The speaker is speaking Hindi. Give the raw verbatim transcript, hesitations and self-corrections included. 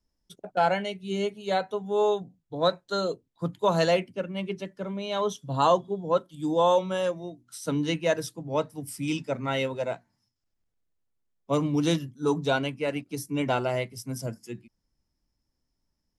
उसका कारण एक ये है कि या तो वो बहुत खुद को हाईलाइट करने के चक्कर में, या उस भाव को बहुत युवाओं में वो समझे कि यार इसको बहुत वो फील करना है वगैरह, और मुझे लोग जाने कि यार ये किसने डाला है, किसने सर्च की।